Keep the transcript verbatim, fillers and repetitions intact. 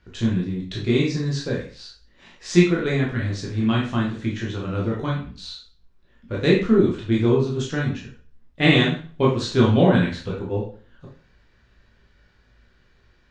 opportunity to gaze in his face, secretly apprehensive he might find the features of another acquaintance. But they proved to be those of a stranger, and, what was still more inexplicable,